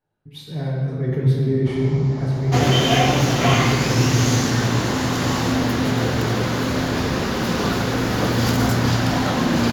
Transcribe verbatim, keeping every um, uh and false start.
and reconciliation has been